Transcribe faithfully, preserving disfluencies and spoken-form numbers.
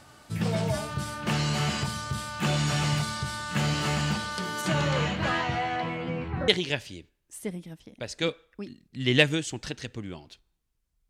Sérigraphier. Sérigraphier. Parce que oui. les laveuses sont très très polluantes.